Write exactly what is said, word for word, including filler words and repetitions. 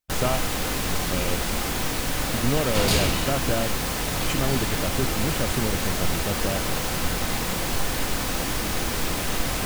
sa uh, ignoră realitatea și mai mult decât atât nu-și asumă responsabilitatea